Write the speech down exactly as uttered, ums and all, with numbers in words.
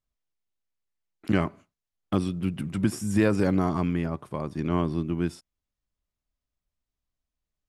Ja, also du, du du bist sehr, sehr nah am Meer quasi, ne? Also du bist,